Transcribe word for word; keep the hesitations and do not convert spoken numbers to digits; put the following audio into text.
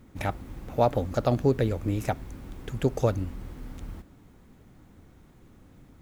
ครับเพราะว่าผมก็ต้องพูดประโยคนี้กับทุกๆคน